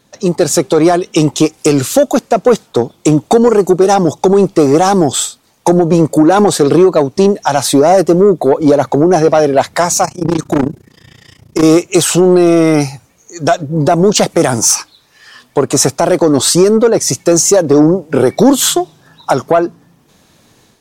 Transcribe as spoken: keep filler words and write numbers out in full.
intersectorial en que el foco está puesto en cómo recuperamos, cómo integramos, cómo vinculamos el río Cautín a la ciudad de Temuco y a las comunas de Padre Las Casas y Vilcún, eh, es un, eh, da, da mucha esperanza, porque se está reconociendo la existencia de un recurso al cual